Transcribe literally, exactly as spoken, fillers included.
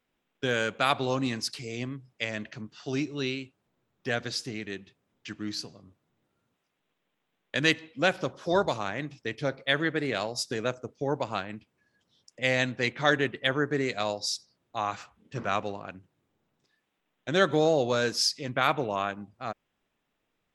the Babylonians came and completely devastated Jerusalem. And they left the poor behind. They took everybody else. They left the poor behind, and they carted everybody else off to Babylon. And their goal was in Babylon, uh,